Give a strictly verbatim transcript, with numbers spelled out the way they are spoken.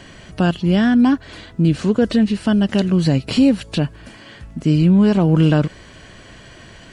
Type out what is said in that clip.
Pariana ny vokatry ny fifanakaloza kevitra dia io hoe raha olona